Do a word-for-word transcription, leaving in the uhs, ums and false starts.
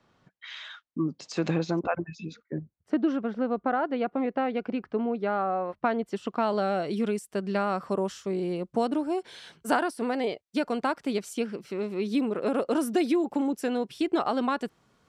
Ну, т це горизонтальні зв'язки. Це дуже важлива порада. Я пам'ятаю, як рік тому я в паніці шукала юриста для хорошої подруги. Зараз у мене є контакти, я всіх ф їм р роздаю, кому це необхідно, але мати